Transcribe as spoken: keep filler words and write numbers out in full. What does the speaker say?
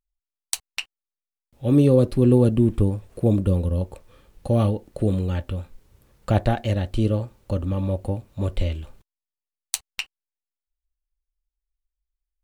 Omiyowa thuolo waduto kuom dongruok koa kuom ng'ato kata e ratiro kod mamoko motelo.